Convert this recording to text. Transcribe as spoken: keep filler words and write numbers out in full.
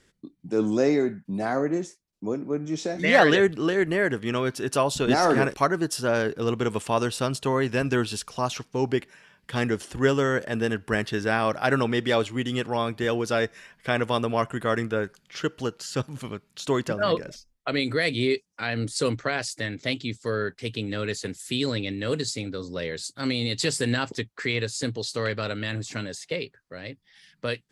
the layered narratives. What, what did you say? Narrative. Yeah, layered layered narrative. You know, it's it's also it's kind of part of it's uh, a little bit of a father-son story. Then there's this claustrophobic kind of thriller, and then it branches out. I don't know, maybe I was reading it wrong. Dale, was I kind of on the mark regarding the triplets of storytelling, no, I guess? I mean, Greg, you, I'm so impressed, and thank you for taking notice and feeling and noticing those layers. I mean, it's just enough to create a simple story about a man who's trying to escape, right? But